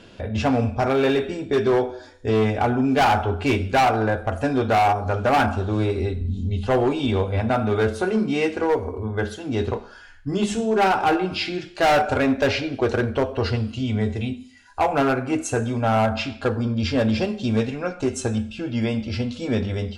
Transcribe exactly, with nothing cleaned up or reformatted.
diciamo un parallelepipedo eh, allungato che dal, partendo da, dal davanti, dove eh, mi trovo io, e andando verso l'indietro, verso l'indietro misura all'incirca trentacinque trentotto centimetri, ha una larghezza di una circa quindicina di centimetri, un'altezza di più di venti centimetri, venti